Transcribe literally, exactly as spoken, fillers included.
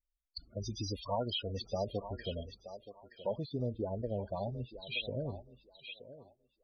Wenn Sie diese Frage schon nicht beantworten können, brauche ich Ihnen die anderen gar nicht zu stellen.